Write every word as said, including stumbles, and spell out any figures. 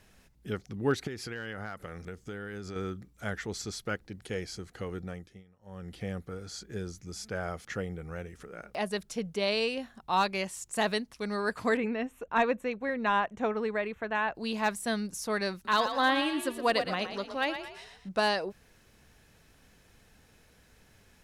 If the worst case scenario happened, if there is an actual suspected case of COVID nineteen on campus, is the staff trained and ready for that? As of today, August seventh, when we're recording this, I would say we're not totally ready for that. We have some sort of outlines, outlines of what, of what it, might, it might look, look like, like, but